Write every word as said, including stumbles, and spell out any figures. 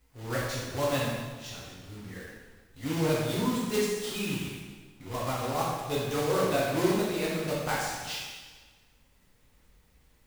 Wretched woman, shouted Bluebeard, you have used this key. You have unlocked the door of that room at the end of the passage.